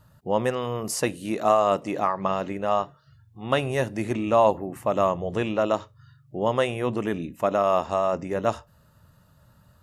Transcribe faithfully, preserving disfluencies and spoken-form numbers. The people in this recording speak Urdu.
ومن سیئات اعمالنا من يهده الله فلا مضل له ومن يضلل فلا هادي له